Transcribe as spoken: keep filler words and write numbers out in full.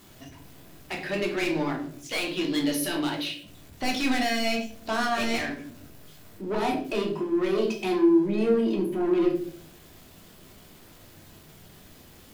I couldn't agree more. Thank you, Linda, so much. Thank you, Renee. Bye. Take care. What a great and really informative